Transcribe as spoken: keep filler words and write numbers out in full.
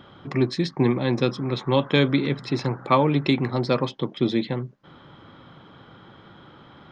Polizisten im Einsatz, um das Nordderby F C Sankt Pauli gegen Hansa Rostock zu sichern.